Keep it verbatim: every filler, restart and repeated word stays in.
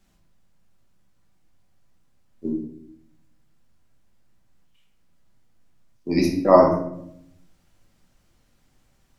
Mi dispiace.